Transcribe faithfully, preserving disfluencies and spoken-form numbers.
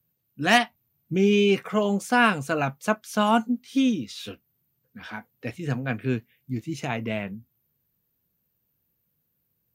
และมีโครงสร้างสลับซับซ้อนที่สุดนะครับแต่ที่สำคัญคืออยู่ที่ชายแดน